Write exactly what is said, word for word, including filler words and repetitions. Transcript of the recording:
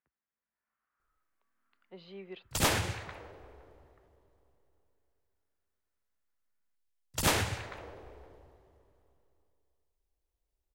Зиверт.